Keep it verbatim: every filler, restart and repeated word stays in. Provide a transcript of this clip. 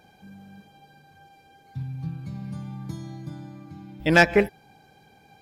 En aquel